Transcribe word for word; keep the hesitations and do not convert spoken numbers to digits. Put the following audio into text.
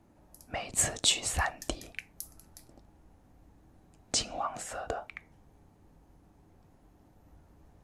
每次取三滴金黄色的。